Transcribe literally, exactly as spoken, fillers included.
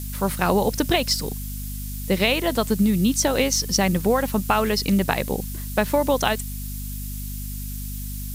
voor vrouwen op de preekstoel. De reden dat het nu niet zo is, zijn de woorden van Paulus in de Bijbel. Bijvoorbeeld uit